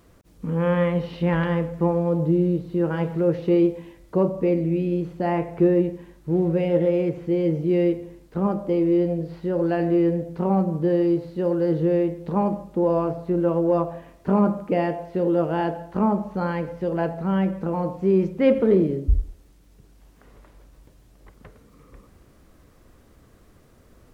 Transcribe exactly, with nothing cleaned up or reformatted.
Un chien pendu sur un clocher, copez-lui sa queue, vous verrez ses yeux. Trente et un sur la lune, trente-deux sur le jeu, trente-trois sur le roi, trente-quatre sur le rat, trente-cinq sur la trinque, trente-six, t'es prise.